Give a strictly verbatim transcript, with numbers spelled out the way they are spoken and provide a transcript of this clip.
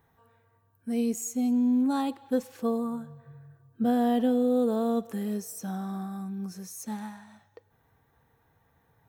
They sing like before, but all of their songs are sad.